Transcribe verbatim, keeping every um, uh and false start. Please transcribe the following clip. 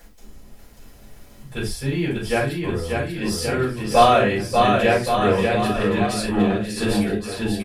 The city of Jacksboro is served by the Jacksboro Independent School District.